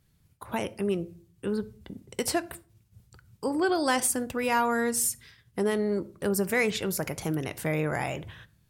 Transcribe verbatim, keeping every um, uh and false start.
quite, I mean, it was, it took a little less than three hours. And then it was a very, it was like a ten minute ferry ride.